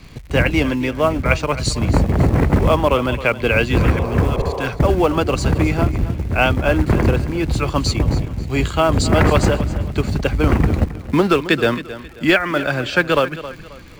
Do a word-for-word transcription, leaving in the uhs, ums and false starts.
تعليم النظام بعشرات السنين، وأمر الملك عبد العزيز رحمه الله بافتتاح أول مدرسة فيها عام ألف وثلاثمئة وتسعة وخمسين، وهي خامس مدرسة تفتتح بالمملكة. منذ القدم يعمل أهل شقرة